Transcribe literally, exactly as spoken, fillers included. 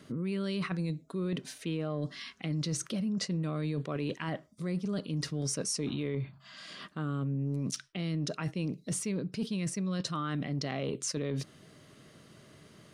really having a good feel and just getting to know your body at regular intervals that suit you. Um, and I think a sim- picking a similar time and date sort of